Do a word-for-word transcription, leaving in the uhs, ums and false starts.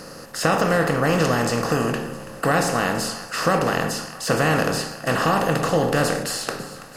South American rangelands include grasslands, shrublands, savannas, and hot and cold deserts.